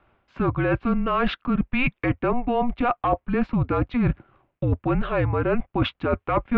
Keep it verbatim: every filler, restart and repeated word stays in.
सगळ्याचो नाश करपी एटम बॉम्बच्या आपल्या सोदाचेर ओपनहायमरान पश्चाताप